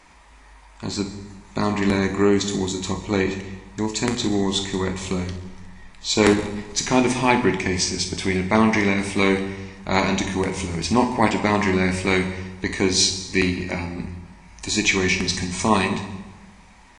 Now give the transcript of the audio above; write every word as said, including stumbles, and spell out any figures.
As the boundary layer grows towards the top plate, you'll tend towards couette flow. So it's a kind of hybrid case this between a boundary layer flow uh, and a couette flow. It's not quite a boundary layer flow because the, um, the situation is confined,